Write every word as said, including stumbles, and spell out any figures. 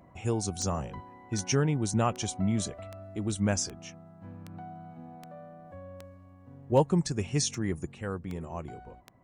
Hills of Zion, his journey was not just music, it was message. Welcome to the History of the Caribbean audiobook.